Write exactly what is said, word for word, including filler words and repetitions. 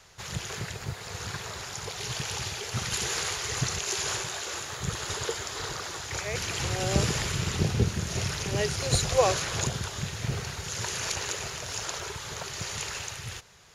Okay, uh, let's do squat.